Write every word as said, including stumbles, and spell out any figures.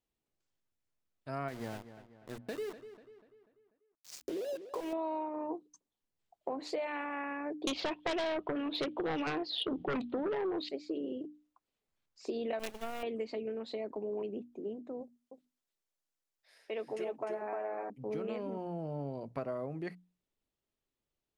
Ah, ya. ¿En serio? Sí, como, o sea, quizás para conocer como más su cultura, no sé si, si la verdad el desayuno sea como muy distinto, pero como para Yo poder, no, para un viaje